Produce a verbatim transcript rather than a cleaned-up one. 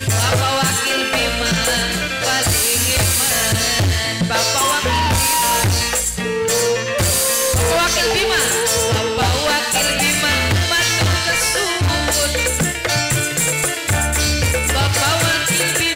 Bapak Wakil Bima paling iman. Bapak Wakil Bima, Bapak Wakil Bima, Bapak Wakil Bima matur kesuwun. Bapak Wakil Bima